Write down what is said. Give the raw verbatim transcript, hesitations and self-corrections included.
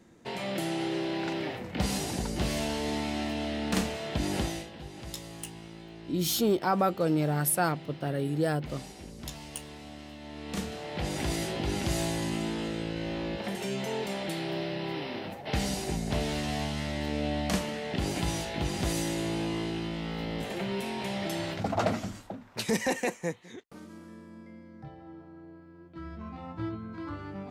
Isii agbakọnyere asaa pụtara iri atọ.